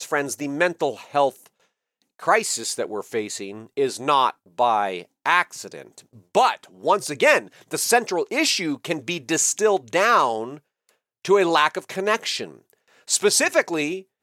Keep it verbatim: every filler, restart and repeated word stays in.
Friends, the mental health crisis that we're facing is not by accident. But once again, the central issue can be distilled down to a lack of connection. Specifically,